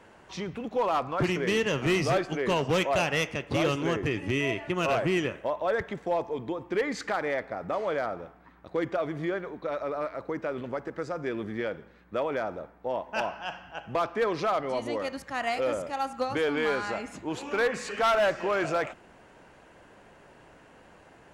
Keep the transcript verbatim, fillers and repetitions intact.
Tinha tudo colado, nós Primeira três. vez nós o três. cowboy olha, careca aqui, ó, numa T V. Que maravilha. Olha, olha que foto, três careca, dá uma olhada. A coitada, Viviane, a, a, a coitada, não vai ter pesadelo, Viviane. Dá uma olhada. Ó, ó. Bateu já, meu Dizem amor? Dizem que é dos carecas é. que elas gostam Beleza. mais. Beleza. Os três carecões aqui.